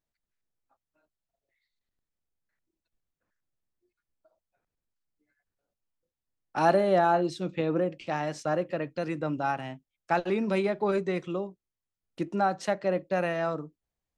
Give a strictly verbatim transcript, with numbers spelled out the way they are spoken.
अरे यार इसमें फेवरेट क्या है, सारे करेक्टर ही दमदार हैं। कालीन भैया को ही देख लो, कितना अच्छा करेक्टर है। और